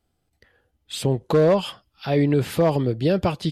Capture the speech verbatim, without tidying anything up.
Son corps a une forme bien particulière.